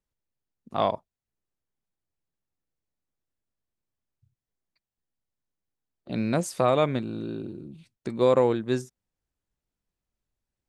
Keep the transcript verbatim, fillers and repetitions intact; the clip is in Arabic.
اه. الناس في عالم التجارة والبيزنس